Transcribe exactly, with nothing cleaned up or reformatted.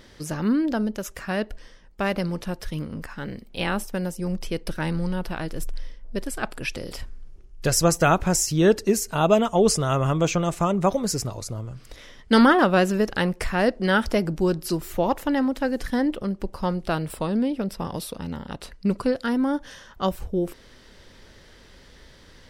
zusammen, damit das Kalb bei der Mutter trinken kann. Erst wenn das Jungtier drei Monate alt ist, wird es abgestillt. Das, was da passiert, ist aber eine Ausnahme, haben wir schon erfahren. Warum ist es eine Ausnahme? Normalerweise wird ein Kalb nach der Geburt sofort von der Mutter getrennt und bekommt dann Vollmilch, und zwar aus so einer Art Nuckeleimer auf Hof.